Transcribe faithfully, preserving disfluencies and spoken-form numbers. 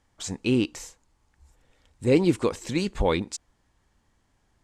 It's an eighth. Then you've got three points.